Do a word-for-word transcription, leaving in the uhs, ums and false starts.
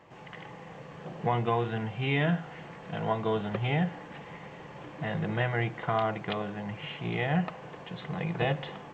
one goes in here and one goes in here, and the memory card goes in here, just like that.